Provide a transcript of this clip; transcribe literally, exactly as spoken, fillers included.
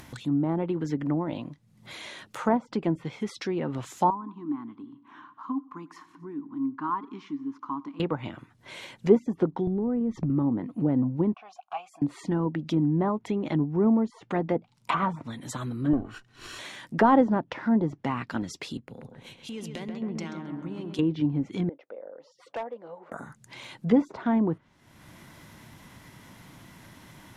humanity was ignoring. Pressed against the history of a fallen humanity, hope breaks through when God issues this call to Abraham. This is the glorious moment when winter's ice and snow begin melting and rumors spread that Aslan is on the move. God has not turned his back on his people. He is bending down and re-engaging his image bearers, starting over. This time with